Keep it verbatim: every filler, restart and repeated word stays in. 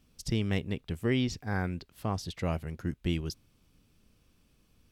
teammate Nick De Vries, and fastest driver in Group B was